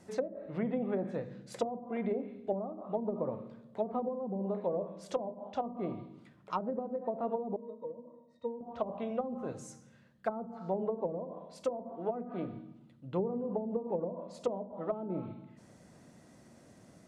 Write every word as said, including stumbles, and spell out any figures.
Reading হয়েছে, stop reading পড়া বন্ধ করো, কথা বলা বন্ধ করো, স্টপ টকিং, আজে বাজে কথা বলা বন্ধ করো, স্টপ টকিং ননসেন্স, কাজ বন্ধ করো, স্টপ ওয়ার্কিং, দৌড়ানো বন্ধ করো, স্টপ রানিং।